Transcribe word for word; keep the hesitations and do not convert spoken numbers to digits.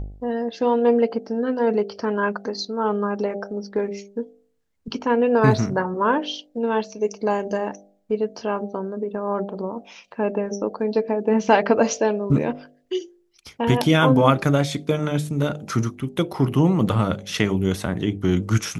Ee, şu an memleketimden öyle iki tane arkadaşım var. Onlarla yakınız, görüşürüz. İki tane Hı hı. üniversiteden var. Üniversitedekiler de biri Trabzonlu, biri Ordulu. Karadeniz'de okuyunca Karadeniz arkadaşların Hı. oluyor. Ee, Peki yani bu onun arkadaşlıkların arasında çocuklukta kurduğun mu daha şey oluyor sence böyle güçlü